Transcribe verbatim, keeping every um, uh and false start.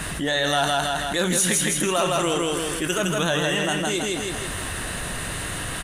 Ya elah, gak bisa gitu lah bro. Itu kan bahayanya nanti